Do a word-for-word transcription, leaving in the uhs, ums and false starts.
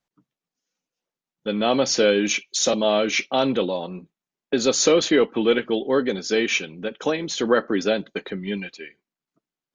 The Namasej Samaj Andolon is a socio-political organization that claims to represent the community.